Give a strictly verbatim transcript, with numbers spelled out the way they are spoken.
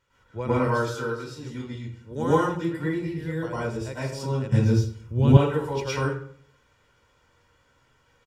one of our services. You'll be warmly greeted here by this excellent and this wonderful church.